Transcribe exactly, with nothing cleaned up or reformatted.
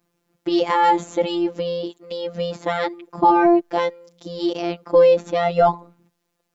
B S Rivi Nivisan Khor Kan Ki and Koeh Sia Yong